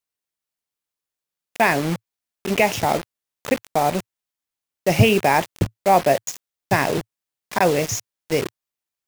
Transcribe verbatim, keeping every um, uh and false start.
Llawn, Ungellog, Chwitffordd, Deheubarth, Roberts, Llaw, Powys, Dduw.